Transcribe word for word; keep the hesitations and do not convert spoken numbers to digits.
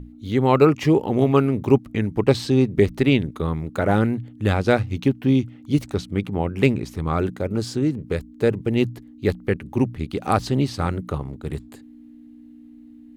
یہِ ماڈل چھُ عموٗمَن گروپ ان پٹَس سۭتۍ بہتریٖن کٲم کران، لہذا ہٮ۪کِو تُہۍ یِتھۍ قٕسمٕک ماڈلنگ استعمال کرنہٕ سۭتۍ بہتر بٔنِتھ یَتھ پٮ۪ٹھ گروپ ہٮ۪کہِ آسٲنی سان کٲم کٔرِتھ۔